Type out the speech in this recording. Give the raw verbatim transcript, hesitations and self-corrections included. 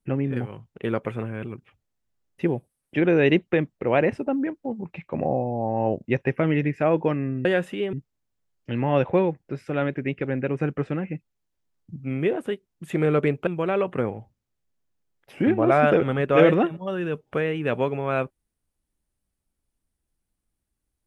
lo Sí, mismo. po, y los personajes del LOL. Sí, po. Yo creo que deberíais pe- probar eso también, po, porque es como ya estáis familiarizado con Oye, así, el modo de juego, entonces solamente tenéis que aprender a usar el personaje. mira, si, si me lo pintan en bola, lo pruebo. Sí, En no, sí, bola de, me meto de a ese verdad. modo y después y de a poco me va